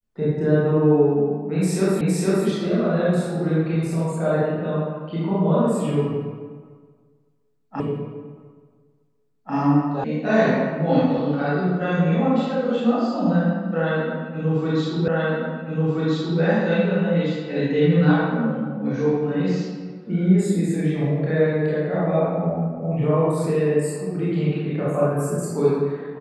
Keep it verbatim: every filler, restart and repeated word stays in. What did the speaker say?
tentando vencer o sistema, né? Descobrindo quem são os caras que estão que comandam esse jogo. Ah, tá. E- É, bom, então no caso, pra mim, eu acho que é a continuação, né? Pra, que não foi que não foi descoberto ainda, né? Eles querem terminar com, com o jogo, não é isso? Isso, isso, o G um quer, quer acabar com, com jogos, quer descobrir quem é que fica fazendo essas coisas.